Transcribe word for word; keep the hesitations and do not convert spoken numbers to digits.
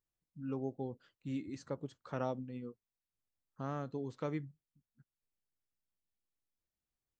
लोगों को कि इसका कुछ खराब नहीं हो। हाँ तो उसका भी।